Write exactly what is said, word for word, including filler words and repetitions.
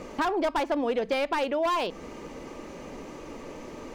ถ้ามึงจะไปสมุยเดี๋ยวเจ๊ไปด้วย